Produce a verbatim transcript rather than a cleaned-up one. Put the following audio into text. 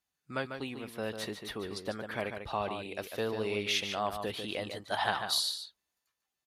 Moakley reverted to his Democratic Party affiliation after he entered the House.